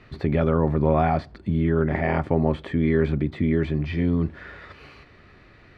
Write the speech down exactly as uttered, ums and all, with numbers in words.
together over the last year and a half, almost two years. It'll be two years in June.